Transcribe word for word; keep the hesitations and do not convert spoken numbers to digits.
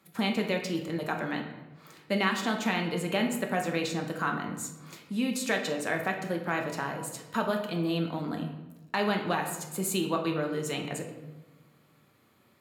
planted their teeth in the government. The national trend is against the preservation of the commons. Huge stretches are effectively privatized, public in name only. I went west to see what we were losing as a